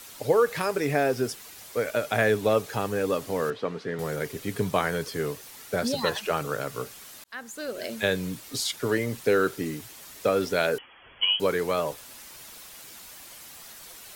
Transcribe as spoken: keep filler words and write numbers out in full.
horror comedy has this. I love comedy. I love horror. So I'm the same way. Like if you combine the two, that's yeah. the best genre ever. Absolutely. And Scream Therapy does that bloody well.